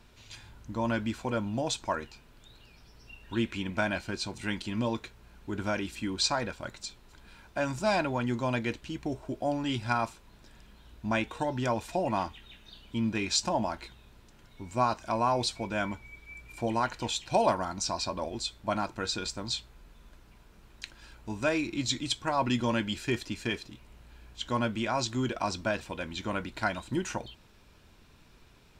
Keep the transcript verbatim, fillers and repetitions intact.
gonna be for the most part reaping benefits of drinking milk with very few side effects. And then when you're gonna get people who only have microbial fauna in their stomach that allows for them for lactose tolerance as adults, but not persistence, they it's, it's probably gonna be fifty fifty. It's gonna be as good as bad for them. It's gonna be kind of neutral.